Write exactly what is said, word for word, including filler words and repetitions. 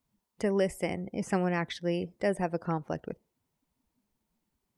to listen if someone actually does have a conflict with